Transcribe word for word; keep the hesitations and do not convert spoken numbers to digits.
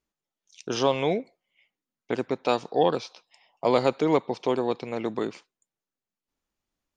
— Жону? — перепитав Орест, але Гатило повторювати не любив.